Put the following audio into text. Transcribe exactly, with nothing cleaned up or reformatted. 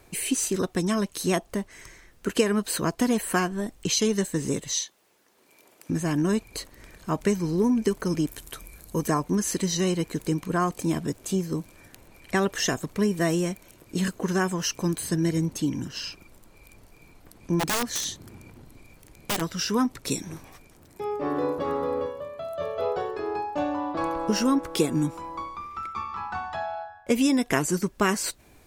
Difícil apanhá-la quieta, porque era uma pessoa atarefada e cheia de afazeres. Mas à noite, ao pé do lume de eucalipto ou de alguma cerejeira que o temporal tinha abatido, ela puxava pela ideia e recordava os contos amarantinos. Um deles era o do João Pequeno. O João Pequeno. Havia na casa do Paço